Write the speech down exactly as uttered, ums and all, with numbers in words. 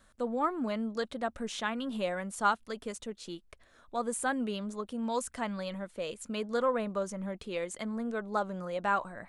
The warm wind lifted up her shining hair and softly kissed her cheek, while the sunbeams, looking most kindly in her face, made little rainbows in her tears and lingered lovingly about her.